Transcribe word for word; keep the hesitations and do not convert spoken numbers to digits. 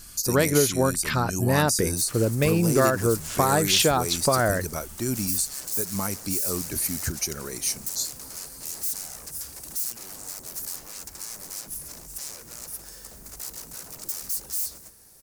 The regulars weren't caught napping, for the main guard heard five shots fired. About duties that might be owed to future generations.